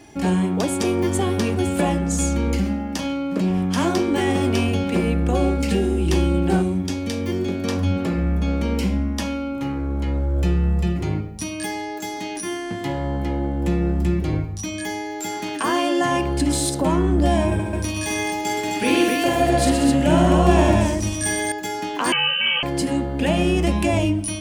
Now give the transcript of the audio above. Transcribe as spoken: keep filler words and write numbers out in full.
Time wasting time with friends. How many people do you know? I like to squander, prefer to blow it. I like to play the game.